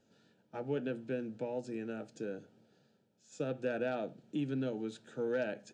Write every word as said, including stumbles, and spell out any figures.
I wouldn't have been ballsy enough to sub that out, even though it was correct.